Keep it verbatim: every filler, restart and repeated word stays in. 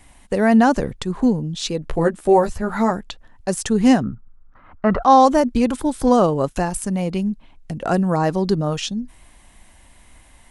there another to whom she had poured forth her heart as to him, and all that beautiful flow of fascinating and unrivaled emotion?